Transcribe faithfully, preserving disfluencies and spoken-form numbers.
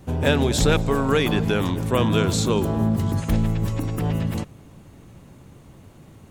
and we separated them from their souls.